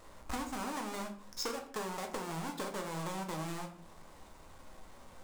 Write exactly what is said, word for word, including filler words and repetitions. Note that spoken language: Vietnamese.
Tháng sáu năm nay, Sĩ Bạch Cường đã từ Mỹ trở về Đài Loan Việt Nam.